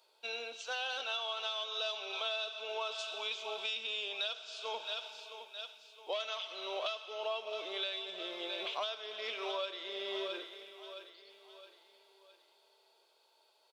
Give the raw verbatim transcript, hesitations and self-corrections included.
الإنسان ونعلم ما توسوس به نفسه ونحن أقرب إليه من حبل الوريد